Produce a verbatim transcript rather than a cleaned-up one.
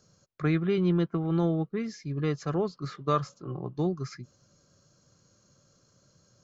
Проявлением этого нового кризиса является рост государственного долга Соединенных Штатов.